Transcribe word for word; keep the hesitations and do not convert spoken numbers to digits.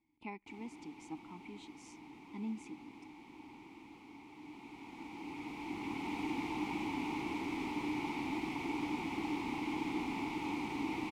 Characteristics of Confucius, an incident.